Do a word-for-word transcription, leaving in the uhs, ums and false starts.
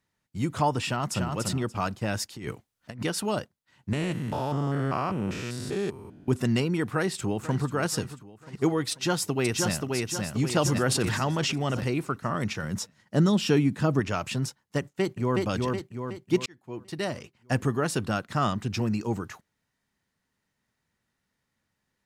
You call the shots on what's in your podcast queue. And guess what? With the Name Your Price tool from Progressive. It works just the way it sounds. You tell Progressive how much you want to pay for car insurance, and they'll show you coverage options that fit your budget. Get your quote today at progressive dot com to join the over